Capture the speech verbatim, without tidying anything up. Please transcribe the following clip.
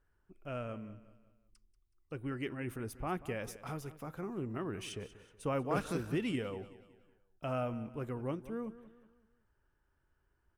um, like we were getting ready for this podcast, I was like, fuck, I don't really remember this shit. So I watched the video, um, like a run through.